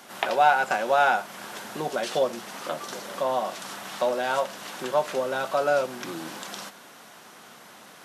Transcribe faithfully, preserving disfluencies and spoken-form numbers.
แต่ว่าอาศัยว่าลูกหลายคนก็โตแล้วมีครอบครัวแล้วก็เริ่ม